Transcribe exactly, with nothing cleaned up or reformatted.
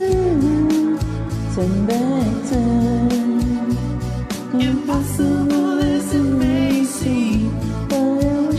Turn back time. Impossible as it may seem.